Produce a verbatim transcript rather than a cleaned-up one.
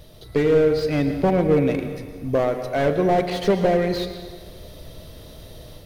pears and pomegranate, but I would like strawberries